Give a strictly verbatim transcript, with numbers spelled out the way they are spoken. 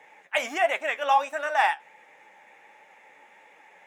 ไอ้เหี้ยเด็กที่ไหนก็ร้องอีกเท่านั้นแหละ